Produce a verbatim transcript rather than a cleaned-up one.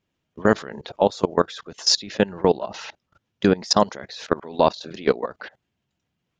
Reverend also works with Stephen Roloff, doing soundtracks for Roloff's video work.